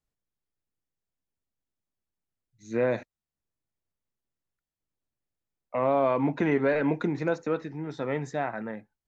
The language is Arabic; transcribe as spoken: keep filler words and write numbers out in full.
ازاي؟ اه، ممكن يبقى ممكن في ناس تبات اتنين وسبعين ساعة هناك.